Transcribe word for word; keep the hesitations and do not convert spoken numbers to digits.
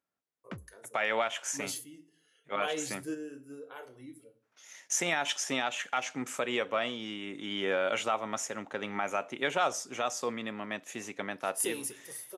De casa. Pá, eu acho que sim. Fi... Eu mais acho que sim. De, de ar livre. Sim, acho que sim. Acho, acho que me faria bem e, e uh, ajudava-me a ser um bocadinho mais ativo. Eu já, já sou minimamente fisicamente ativo. Sim, sim.